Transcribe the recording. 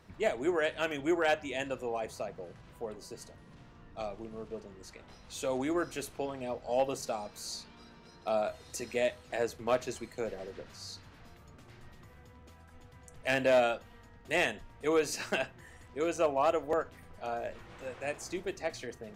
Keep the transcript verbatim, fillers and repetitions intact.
Yeah, we were at, I mean, we were at the end of the life cycle for the system uh, when we were building this game. So we were just pulling out all the stops uh, to get as much as we could out of this. And, uh, man, it was, it was a lot of work. Uh, th that stupid texture thing